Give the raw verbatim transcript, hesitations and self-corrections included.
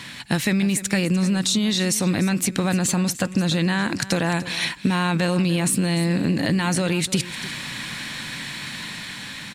feministka jednoznačne, že som emancipovaná samostatná žena, ktorá má veľmi jasné názory v tých